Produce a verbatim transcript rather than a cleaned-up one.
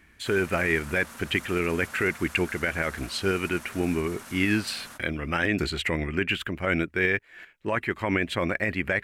survey of that particular electorate. We talked about how conservative Toowoomba is and remains. There's a strong religious component there. Like your comments on the anti-vax